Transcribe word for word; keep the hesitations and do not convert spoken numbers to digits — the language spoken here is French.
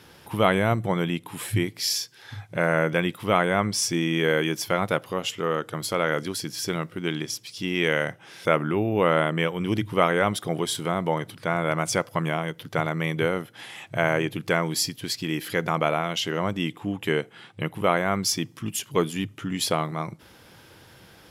Coût variable, puis on a les coûts fixes. Euh, dans les coûts variables, c'est euh, il y a différentes approches là, comme ça à la radio, c'est difficile un peu de l'expliquer euh, tableau. Euh, mais au niveau des coûts variables, ce qu'on voit souvent, bon, il y a tout le temps la matière première, il y a tout le temps la main-d'œuvre, euh, il y a tout le temps aussi tout ce qui est les frais d'emballage. C'est vraiment des coûts que un coût variable, c'est plus tu produis, plus ça augmente.